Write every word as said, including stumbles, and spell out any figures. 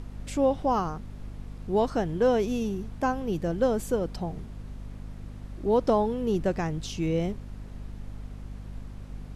说话，我很乐意当你的垃圾桶。我懂你的感觉。